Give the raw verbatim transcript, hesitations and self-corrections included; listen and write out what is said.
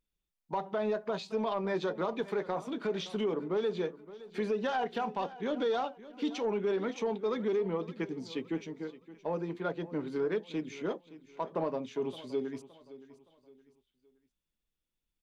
Bak ben yaklaştığımı anlayacak radyo frekansını karıştırıyorum. Böylece füze ya erken patlıyor veya hiç onu göremiyor. Çoğunlukla da göremiyor. Dikkatimizi çekiyor. Çünkü havada infilak etmiyor füzeler. Hep şey düşüyor. Patlamadan düşüyor Rus füzeleri.